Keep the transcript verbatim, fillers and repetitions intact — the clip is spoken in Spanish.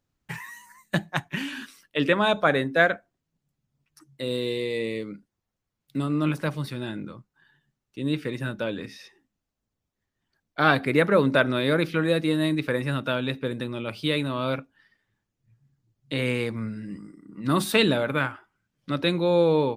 El tema de aparentar eh, no, no le está funcionando. Tiene diferencias notables. Ah, quería preguntar, Nueva York y Florida tienen diferencias notables, pero en tecnología innovador, eh, no sé, la verdad. No tengo